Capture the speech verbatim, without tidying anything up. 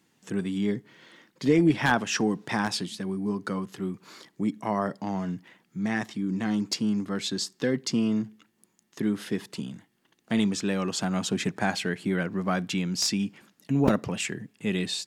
through the year. Today we have a short passage that we will go through. We are on Matthew nineteen, verses thirteen through fifteen. My name is Leo Lozano, Associate Pastor here at Revive G M C, and what a pleasure it is